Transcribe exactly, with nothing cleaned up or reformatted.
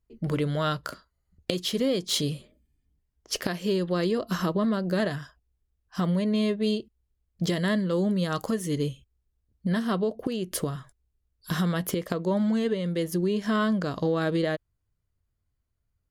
buri mwaka. Ekiro eki kikaheebwayo ahabw'amagara hamwe n'ebi Janani Luwum yakozire n'ahabw'okwitwa aha mateeka g'omwebembezi w'ihanga owaabaire